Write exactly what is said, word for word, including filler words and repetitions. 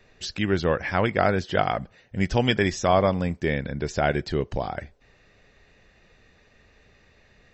ski resort how he got his job, and he told me that he saw it on LinkedIn and decided to apply.